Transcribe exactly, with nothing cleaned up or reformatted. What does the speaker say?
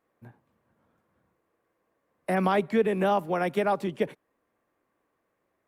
Am I good enough when I get out to